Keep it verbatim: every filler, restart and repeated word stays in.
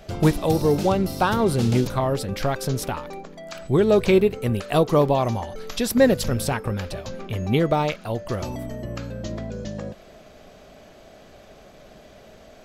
with over one thousand new cars and trucks in stock. We're located in the Elk Grove Auto Mall, just minutes from Sacramento, in nearby Elk Grove.